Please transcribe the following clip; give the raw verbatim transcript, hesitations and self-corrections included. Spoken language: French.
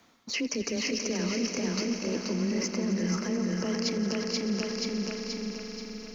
Ensuite été affecté à Voltaire au monastère de Ralph Balchen Balchen Balchen Balchen.